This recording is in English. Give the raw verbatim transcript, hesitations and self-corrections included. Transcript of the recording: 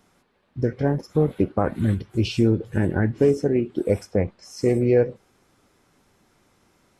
The Transport Department issued an advisory to expect severe